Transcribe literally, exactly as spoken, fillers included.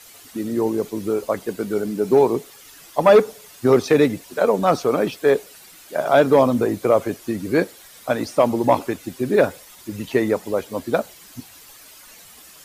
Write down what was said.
yeni yol yapıldı A K P döneminde, doğru. Ama hep görsele gittiler. Ondan sonra işte Erdoğan'ın da itiraf ettiği gibi hani İstanbul'u mahvettik dedi ya, dikey yapılaşma falan.